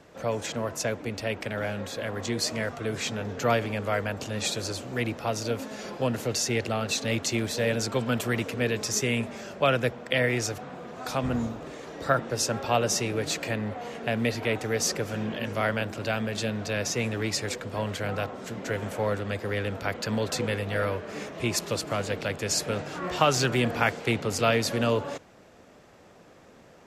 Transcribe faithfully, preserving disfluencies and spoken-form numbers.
approach north-south being taken around uh, reducing air pollution and driving environmental initiatives is really positive. Wonderful to see it launched in A T U today, and as a government really committed to seeing what are the areas of common purpose and policy which can uh, mitigate the risk of an environmental damage, and uh, seeing the research component around that driven forward will make a real impact. A multi-million euro Peace Plus project like this will positively impact people's lives. We know